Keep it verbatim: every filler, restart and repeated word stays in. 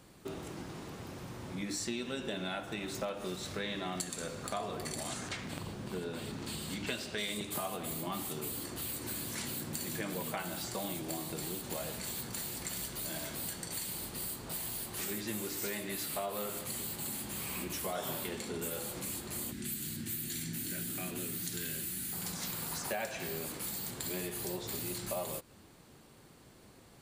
You seal it, and after you start to spray it on it the color you want. The, you can spray any color you want to, depending what kind of stone you want to look like. And the reason we're spraying this color, we try to get to the, the color's uh, stature very close to this color.